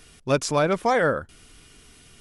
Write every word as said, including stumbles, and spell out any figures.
Let's light a fire.